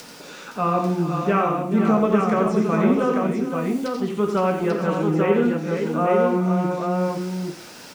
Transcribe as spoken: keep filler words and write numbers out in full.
Ähm, ja, wie kann man das Ganze verhindern? Ich würde sagen, ja, personell. Ähm,